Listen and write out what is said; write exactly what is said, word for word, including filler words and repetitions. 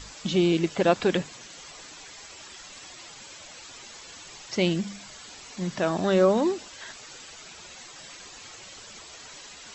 de literatura. Sim. Então eu